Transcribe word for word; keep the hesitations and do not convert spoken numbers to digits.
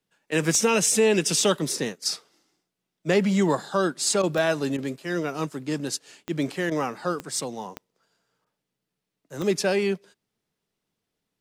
And if it's not a sin, it's a circumstance. Maybe you were hurt so badly and you've been carrying around unforgiveness. You've been carrying around hurt for so long. And let me tell you,